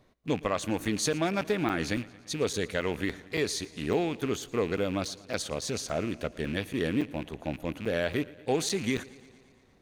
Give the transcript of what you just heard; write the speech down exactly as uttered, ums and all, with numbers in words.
No próximo fim de semana tem mais, hein? Se você quer ouvir esse e outros programas, é só acessar o itapema f m ponto com ponto b r ou seguir